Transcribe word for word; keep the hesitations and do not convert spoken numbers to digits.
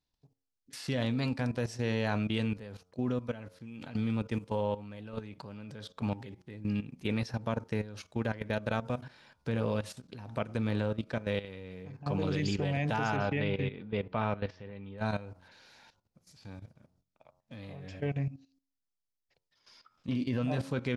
Sí, a mí me encanta ese ambiente oscuro, pero al fin- al mismo tiempo melódico, ¿no? Entonces, como que te- tiene esa parte oscura que te atrapa, pero es la parte melódica de, Ajá, de como los de instrumentos se libertad, siente. de, de paz, de serenidad. O sea, Oh, eh, chévere. ¿y, y dónde Ah, fue que